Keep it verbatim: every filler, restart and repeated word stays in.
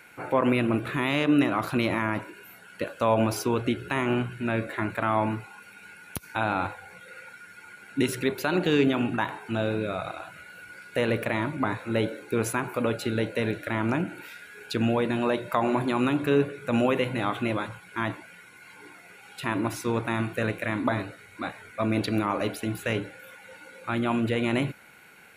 ព័ត៌មានបន្ថែមអ្នកនរគ្នាអាចតាក់ទងមកសួរទីតាំងនៅខាងក្រោមអឺ description គឺខ្ញុំដាក់នៅ Telegram បាទលេខទូរស័ព្ទក៏ដូចជាលេខ Telegram ហ្នឹងជាមួយនឹងលេខកង់របស់ខ្ញុំហ្នឹងគឺតែមួយទេអ្នកនរគ្នាបាទអាចឆាតមកសួរតាម Telegram បានបាទបើមានចម្ងល់អីផ្សេងផ្សេងហើយខ្ញុំនិយាយថ្ងៃនេះ